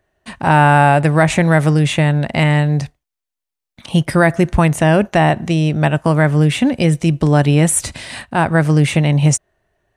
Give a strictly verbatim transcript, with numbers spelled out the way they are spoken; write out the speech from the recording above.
uh, the Russian Revolution, and he correctly points out that the medical revolution is the bloodiest uh, revolution in history.